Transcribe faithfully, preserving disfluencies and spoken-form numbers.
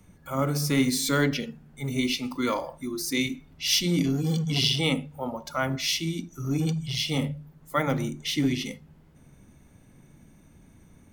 How to say surgeon in Haitian Creole? You will say chirurgien. One more time, chirurgien. Finally, chirurgien.